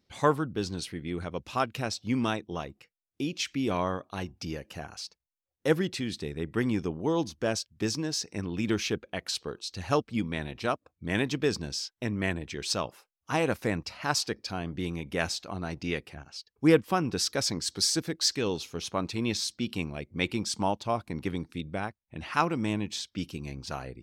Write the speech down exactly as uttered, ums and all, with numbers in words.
Harvard Business Review have a podcast you might like, H B R IdeaCast. Every Tuesday, they bring you the world's best business and leadership experts to help you manage up, manage a business, and manage yourself. I had a fantastic time being a guest on IdeaCast. We had fun discussing specific skills for spontaneous speaking, like making small talk and giving feedback, and how to manage speaking anxiety.